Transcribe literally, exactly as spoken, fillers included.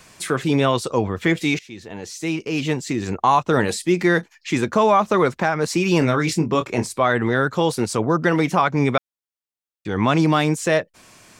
For females over fifty, she's an estate agent, she's an author and a speaker. She's a co-author with Pat Mesiti in the recent book Inspired Miracles. And so we're going to be talking about your money mindset,